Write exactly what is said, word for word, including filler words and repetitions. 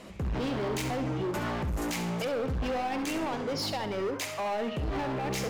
We will help you. If you are new on this channel or you have not subscribed